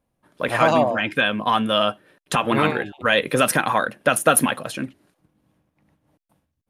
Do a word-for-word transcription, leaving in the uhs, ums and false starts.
Like, how oh. do we rank them on the top one hundred, oh. right? Because that's kind of hard. That's that's my question.